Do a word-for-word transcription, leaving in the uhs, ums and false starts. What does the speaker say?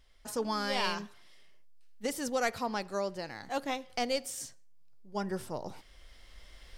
glass of wine. Yeah. This is what I call my girl dinner. Okay. And it's wonderful.